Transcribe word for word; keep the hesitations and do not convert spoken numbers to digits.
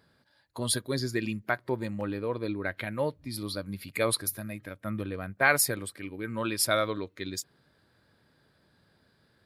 consecuencias del impacto demoledor del huracán Otis, los damnificados que están ahí tratando de levantarse, a los que el gobierno no les ha dado lo que les